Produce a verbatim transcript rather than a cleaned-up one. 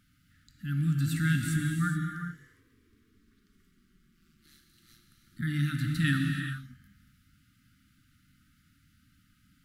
And move the thread forward. There you have the tail.